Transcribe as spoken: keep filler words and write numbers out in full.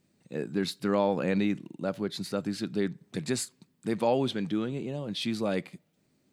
There's they're all Andy Leftwich and stuff. These they they just they've always been doing it, you know. And she's like,